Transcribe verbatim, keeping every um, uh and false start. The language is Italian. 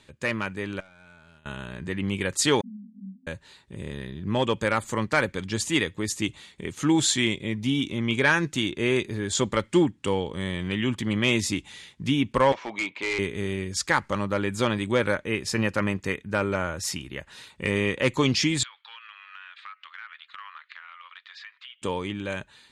tema del, uh, dell'immigrazione, eh, il modo per affrontare, per gestire questi eh, flussi eh, di migranti e eh, soprattutto eh, negli ultimi mesi di profughi che eh, scappano dalle zone di guerra e segnatamente dalla Siria. Eh, è coinciso con un fatto grave di cronaca, lo avrete sentito, il